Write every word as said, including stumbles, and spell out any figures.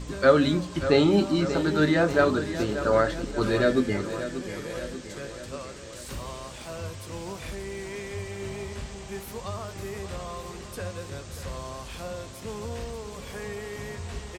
É o Link que tem e Sabedoria Zelda que tem. Então acho que o poder é do Ganon.